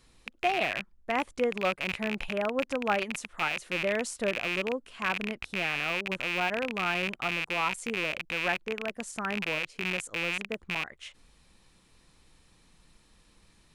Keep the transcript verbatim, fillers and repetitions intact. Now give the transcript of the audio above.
There! Beth did look and turned pale with delight and surprise, for there stood a little cabinet piano with a letter lying on the glossy lid, directed like a signboard to Miss Elizabeth March.